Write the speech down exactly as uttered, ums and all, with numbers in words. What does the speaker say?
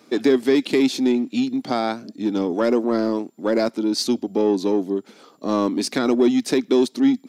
they're vacationing, eating pie, you know, right around, right after the Super Bowl's over. Um, it's kind of where you take those three